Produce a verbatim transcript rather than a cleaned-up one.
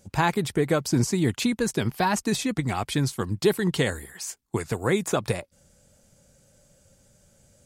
package pickups, and see your cheapest and fastest shipping options from different carriers. With rates up to